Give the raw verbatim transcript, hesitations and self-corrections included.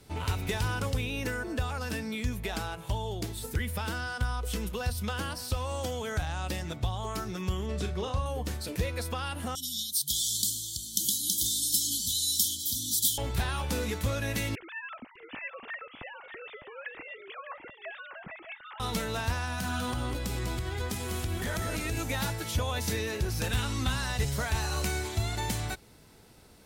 I've got a wiener, darling, and you've got holes. Three fine options, bless my soul. We're out in the barn, the moon's aglow. So pick a spot, huh? Pal, will you put it in your loud? Girl, you got the choices, and I'm mighty proud.